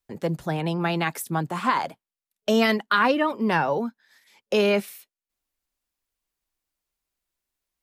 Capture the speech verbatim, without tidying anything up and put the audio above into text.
than planning my next month ahead. And I don't know if